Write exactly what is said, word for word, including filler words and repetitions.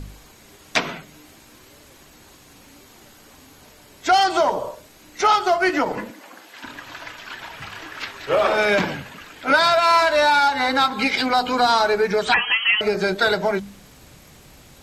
张总，张总杯酒。是啊。来来来来，那么你给我拉多了，那杯酒啥？这在telephone里。